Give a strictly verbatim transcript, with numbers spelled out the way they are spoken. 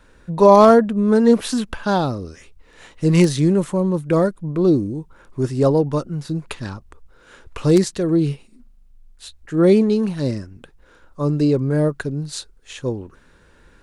guard municipale, in his uniform of dark blue with yellow buttons and cap, placed a restraining hand on the American's shoulder.